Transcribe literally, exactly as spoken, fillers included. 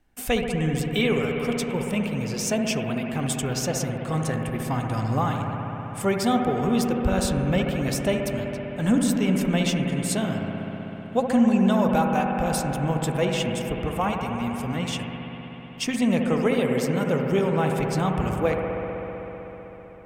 Fake news era, critical thinking is essential when it comes to assessing content we find online. For example, who is the person making a statement, and who does the information concern? What can we know about that person's motivations for providing the information? Choosing a career is another real-life example of where